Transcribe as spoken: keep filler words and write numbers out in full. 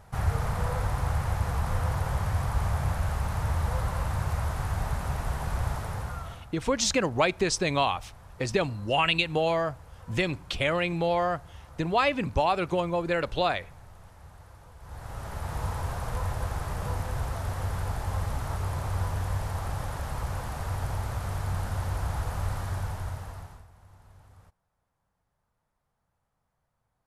If we're just going to write this thing off as them wanting it more, them caring more, then why even bother going over there to play?